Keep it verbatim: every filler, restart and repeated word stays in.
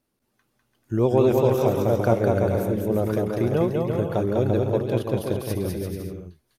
Luego de forjar una carrera en el fútbol argentino, recaló en Deportes Concepción.